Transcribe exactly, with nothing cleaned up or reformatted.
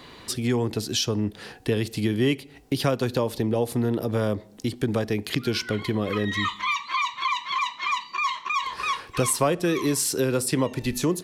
Regierung, das ist schon der richtige Weg. Ich halte euch da auf dem Laufenden, aber ich bin weiterhin kritisch beim Thema L N G. Das zweite ist äh, das Thema Petitions.